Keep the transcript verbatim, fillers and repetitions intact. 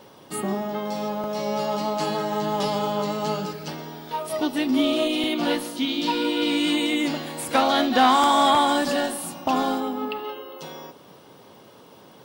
З подземнім листів, з календаря спав.